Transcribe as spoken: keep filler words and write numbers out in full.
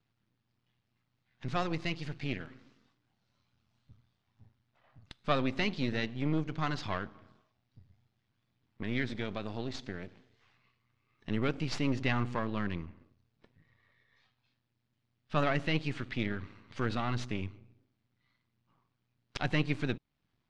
And Father, we thank you for Peter. Father, we thank you that you moved upon his heart many years ago by the Holy Spirit, and he wrote these things down for our learning. Father, I thank you for Peter, for his honesty. I thank you for the